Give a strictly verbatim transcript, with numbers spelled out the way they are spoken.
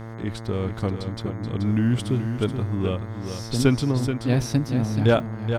ekstra content til den. Og den nyeste, den der hedder Sentinel. Ja, Sentinel. Ja, ja.